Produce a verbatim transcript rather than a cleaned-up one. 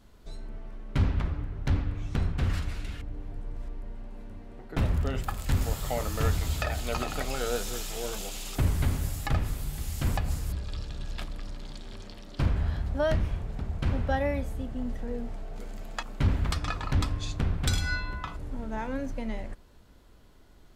Look at the British people calling Americans fat and everything. Look at this. This is horrible. Look, the butter is seeping through. Oh, that one's gonna...